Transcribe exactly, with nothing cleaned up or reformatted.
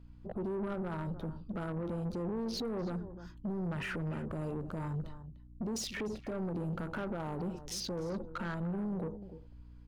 kuriibwa abantu ba bulenje bw'izooba n'omu mashoma ga Uganda. Disitulikiti omuri nka Kabale, Kisoro, Kanungu